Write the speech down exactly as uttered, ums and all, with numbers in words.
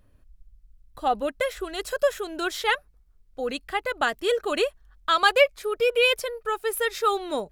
খবরটা শুনেছ তো সুন্দরশ্যাম? পরীক্ষাটা বাতিল করে আমাদের ছুটি দিয়েছেন প্রফেসর সৌম্য!